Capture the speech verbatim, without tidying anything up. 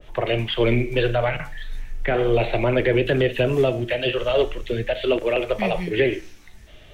parlem segurament més endavant, que la setmana que ve també fem la vuitena jornada d'oportunitats laborals de Palafrugell.